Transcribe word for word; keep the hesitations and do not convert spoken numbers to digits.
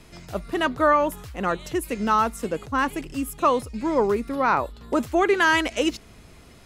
of pinup girls and artistic nods to the classic East Coast brewery throughout. With forty-nine H